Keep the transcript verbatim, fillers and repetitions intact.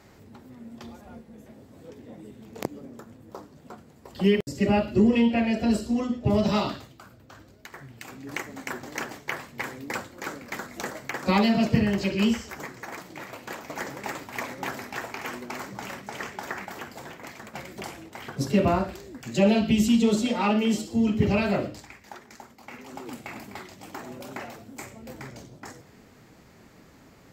इसके बाद Doon international school पौधा, काले बस्ते रहने प्लीज। उसके बाद general BC Joshi army school Pithoragarh,